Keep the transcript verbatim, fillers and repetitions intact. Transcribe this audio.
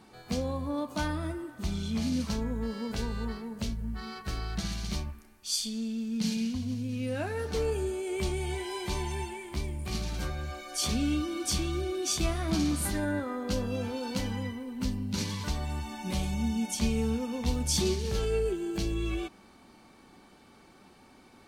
河畔银红，喜儿归，轻轻相送，美酒情。